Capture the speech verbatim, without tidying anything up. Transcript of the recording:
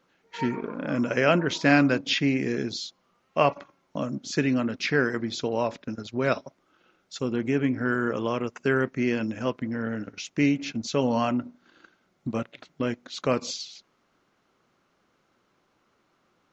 She, and I understand that she is up on sitting on a chair every so often as well. So they're giving her a lot of therapy and helping her in her speech and so on. But like Scott's